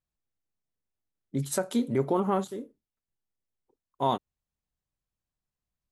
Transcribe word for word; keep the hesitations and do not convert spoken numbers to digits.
行き先旅行の話。あ、